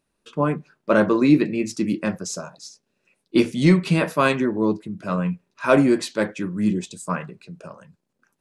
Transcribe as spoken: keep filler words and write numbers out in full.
point, but I believe it needs to be emphasized. If you can't find your world compelling, how do you expect your readers to find it compelling?